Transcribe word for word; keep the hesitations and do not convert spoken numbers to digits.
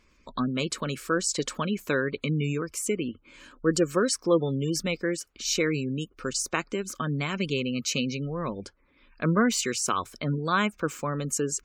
on May twenty-first to twenty-third in New York City, where diverse global newsmakers share unique perspectives on navigating a changing world. Immerse yourself in live performances